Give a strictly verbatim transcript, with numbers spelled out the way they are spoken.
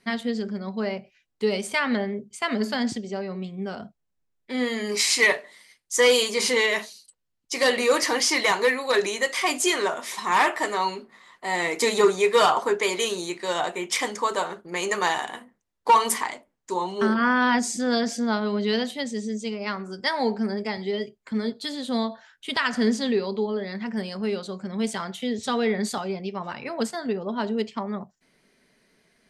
那确实可能会，对，厦门厦门算是比较有名的。嗯，是，所以就是这个旅游城市两个如果离得太近了，反而可能呃就有一个会被另一个给衬托的没那么光彩夺目。啊，是的，是的，我觉得确实是这个样子。但我可能感觉，可能就是说，去大城市旅游多的人，他可能也会有时候可能会想去稍微人少一点的地方吧。因为我现在旅游的话，就会挑那种